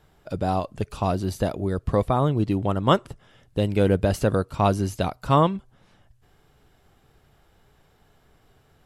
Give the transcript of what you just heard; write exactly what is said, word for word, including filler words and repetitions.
about the causes that we're profiling. We do one a month. Then go to best ever causes dot com.